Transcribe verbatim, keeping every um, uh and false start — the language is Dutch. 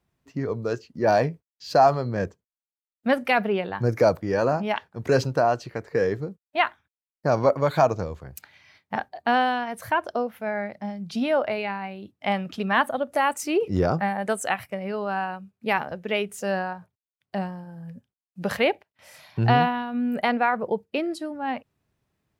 Omdat jij samen met... Met Gabriella. Met Gabriella ja. een presentatie gaat geven. Ja. Ja, waar, waar gaat het over? Nou, uh, het gaat over uh, geo-A I en klimaatadaptatie. Ja. Uh, dat is eigenlijk een heel uh, ja, breed uh, uh, begrip. Mm-hmm. Um, en waar we op inzoomen